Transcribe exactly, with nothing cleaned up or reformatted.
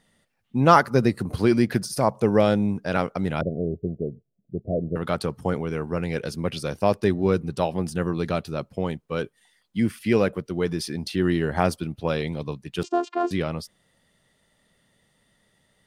Not that they completely could stop the run, and I, I mean, I don't really think that the Titans ever got to a point where they're running it as much as I thought they would, and the Dolphins never really got to that point. But you feel like with the way this interior has been playing, although they just, to be honest,